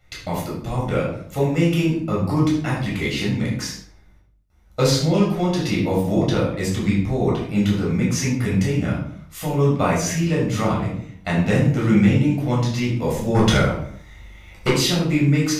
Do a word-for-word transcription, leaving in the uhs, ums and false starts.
of the powder for making a good application mix. A small quantity of water is to be poured into the mixing container, followed by seal and dry, and then the remaining quantity of water. It shall be mixed